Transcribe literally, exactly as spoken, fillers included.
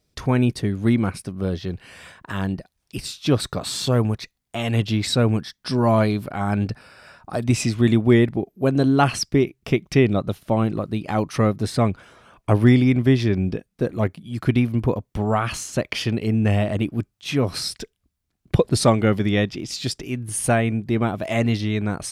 twenty-two remastered version, and it's just got so much energy, so much drive, and I, this is really weird, but when the last bit kicked in, like the fine, like the outro of the song, I really envisioned that like you could even put a brass section in there and it would just put the song over the edge. It's just insane, the amount of energy in that